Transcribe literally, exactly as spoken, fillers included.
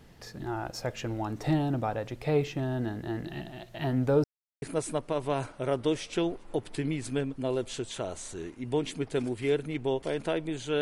uh, Section one ten about education and, and, and those. Niech nas napawa radością, optymizmem na lepsze czasy i bądźmy temu wierni, bo pamiętajmy, że